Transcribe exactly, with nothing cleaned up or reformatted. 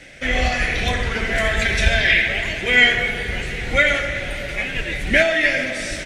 Corporate America today, where, where millions